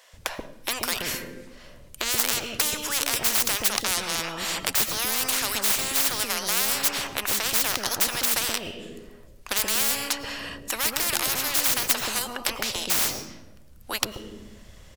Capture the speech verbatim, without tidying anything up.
Engrave is a deeply existential novel exploring how we choose to live our lives and face our ultimate fate. But in the end, the record offers a sense of hope and peace. We